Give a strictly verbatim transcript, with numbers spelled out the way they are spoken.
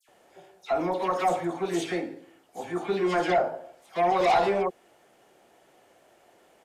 المطلقة في كل شيء وفي كل مجال، فهو العليم